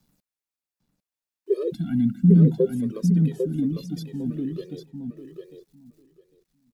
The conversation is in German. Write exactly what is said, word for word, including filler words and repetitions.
Einen kühlen Kopf und lass die Gefühle nicht das Kommando.